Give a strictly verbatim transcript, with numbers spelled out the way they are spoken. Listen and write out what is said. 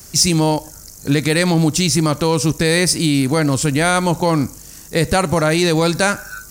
Le queremos muchísimo a todos ustedes y bueno, soñábamos con estar por ahí de vuelta.